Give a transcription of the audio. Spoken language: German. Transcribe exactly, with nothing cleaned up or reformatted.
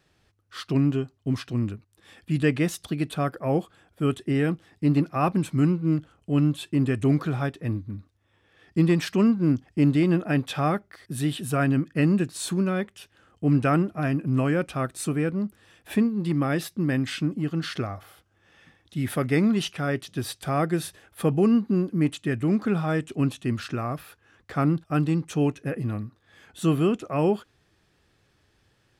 Stunde um Stunde. Wie der gestrige Tag auch, wird er in den Abend münden und in der Dunkelheit enden. In den Stunden, in denen ein Tag sich seinem Ende zuneigt, um dann ein neuer Tag zu werden, finden die meisten Menschen ihren Schlaf. Die Vergänglichkeit des Tages, verbunden mit der Dunkelheit und dem Schlaf, kann an den Tod erinnern. So wird auch